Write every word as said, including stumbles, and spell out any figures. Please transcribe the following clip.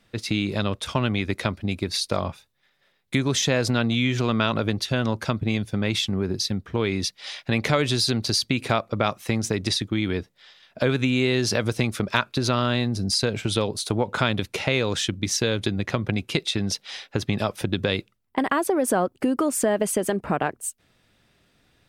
and autonomy the company gives staff. Google shares an unusual amount of internal company information with its employees and encourages them to speak up about things they disagree with. Over the years, everything from app designs and search results to what kind of kale should be served in the company kitchens has been up for debate. And as a result, Google services and products